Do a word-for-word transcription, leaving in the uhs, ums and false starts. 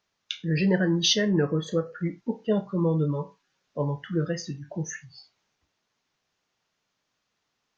Le général Michel ne reçoit plus aucun commandement pendant tout le reste du conflit.